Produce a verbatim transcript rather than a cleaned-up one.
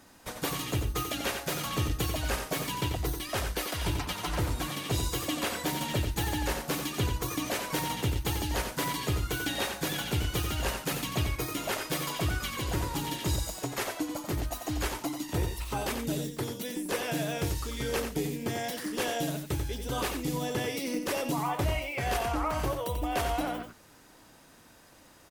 اتحملته بالذات كل يوم بالنخلة، يجرحني ولا يهتم عليا عمره ما